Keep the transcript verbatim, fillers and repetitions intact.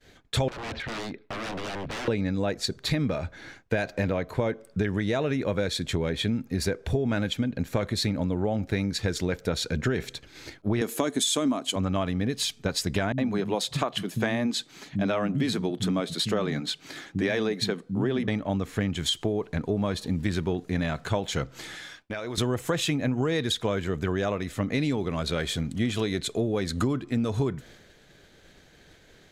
told M three around the unveiling in late September that, and I quote, "The reality of our situation is that poor management and focusing on the wrong things has left us adrift. We have focused so much on the ninety minutes, that's the game, we have lost touch with fans and are invisible to most Australians. The A-Leagues have really been on the fringe of sport and almost invisible in our culture." Now, it was a refreshing and rare disclosure of the reality from any organisation. Usually it's always good in the hood.